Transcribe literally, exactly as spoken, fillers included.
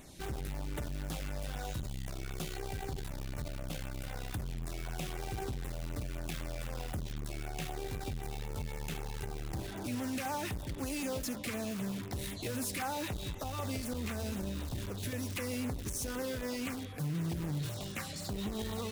You and I, we go together. You're the sky, I'll be the weather. A pretty thing, the sun and rain. Mm-hmm.